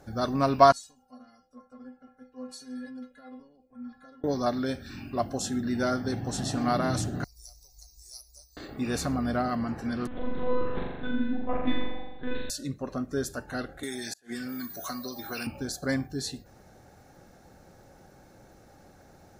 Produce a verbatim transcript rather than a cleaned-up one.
de dar un albazo para tratar de perpetuarse en el cargo, en el cargo o darle la posibilidad de posicionar a su candidato y de esa manera mantener el mismo partido. Es importante destacar que se vienen empujando diferentes frentes y